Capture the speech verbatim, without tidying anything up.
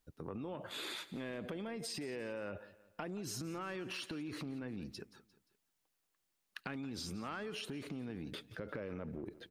этого. Но, понимаете, они знают, что их ненавидят. Они знают, что их ненавидят. Какая она будет.